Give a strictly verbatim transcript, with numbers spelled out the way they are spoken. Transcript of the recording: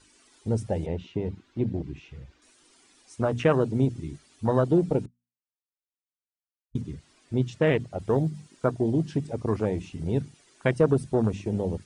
настоящее и будущее. Сначала Дмитрий, молодой программист, мечтает о том, как улучшить окружающий мир хотя бы с помощью новых